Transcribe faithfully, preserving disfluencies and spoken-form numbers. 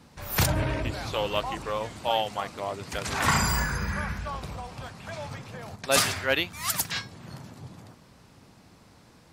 He's so lucky, bro. Oh my god, this guy's Legend ready?